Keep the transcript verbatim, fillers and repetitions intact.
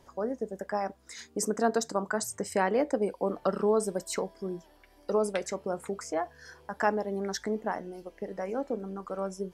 подходит. Это такая, несмотря на то, что вам кажется это фиолетовый, он розово-теплый, розовая теплая фуксия, а камера немножко неправильно его передает, он намного розовее,